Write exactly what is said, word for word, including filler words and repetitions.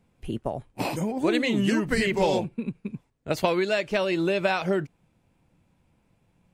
people. What do you mean, you, you people? people? That's why we let Kelly live out her